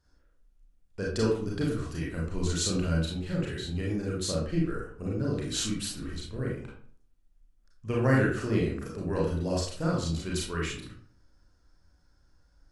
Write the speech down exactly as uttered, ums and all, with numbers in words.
that dealt with the difficulty a composer sometimes encounters in getting the notes on paper when a melody sweeps through his brain. The writer claimed that the world had lost thousands of inspirations